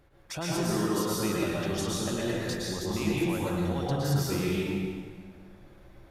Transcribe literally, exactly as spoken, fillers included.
Transit route survey by Joseph Elliott was named for an important survey.